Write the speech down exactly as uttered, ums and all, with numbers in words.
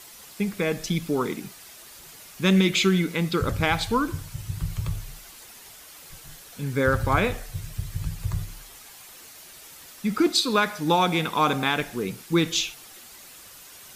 ThinkPad T four eighty. Then make sure you enter a password and verify it. You could select login automatically, which